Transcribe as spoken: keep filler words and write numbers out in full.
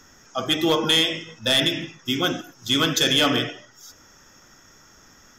अपितु अपने दैनिक जीवन जीवनचर्या में